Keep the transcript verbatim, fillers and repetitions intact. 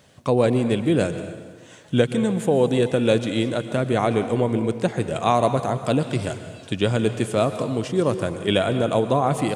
قوانين البلاد. لكن مفوضية اللاجئين التابعة للأمم المتحدة أعربت عن قلقها تجاه الاتفاق، مشيرة إلى أن الأوضاع في